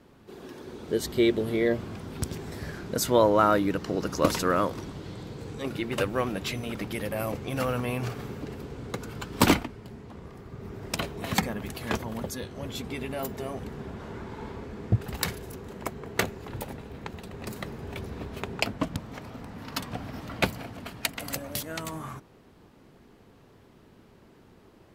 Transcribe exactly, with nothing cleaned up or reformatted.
This cable here, this will allow you to pull the cluster out and give you the room that you need to get it out, you know what I mean? You just gotta be careful once it once you get it out though.